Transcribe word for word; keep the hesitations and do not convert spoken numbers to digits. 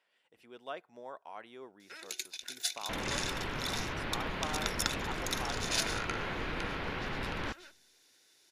If you would like more audio resources, please follow us on Spotify, Apple Podcasts.